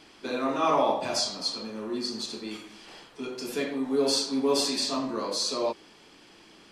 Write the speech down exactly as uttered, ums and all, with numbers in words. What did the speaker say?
But are not all pessimists. I mean, there are reasons to be to, to think we will we will see some growth. So.